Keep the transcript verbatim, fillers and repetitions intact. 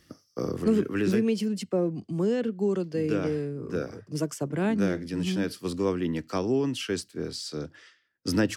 Ну, влезать. Вы имеете в виду, типа, мэр города да, или да. заксобрание? Да, где угу. начинается возглавление колонн, шествие с значком